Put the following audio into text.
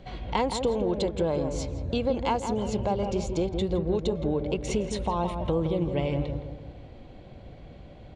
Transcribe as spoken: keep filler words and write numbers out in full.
and stormwater drains, even as the municipality's debt to the Water Board exceeds five billion rand.